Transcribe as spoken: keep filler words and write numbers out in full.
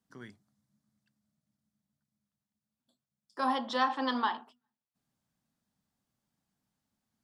Glee. Go ahead, Jeff, and then Mike.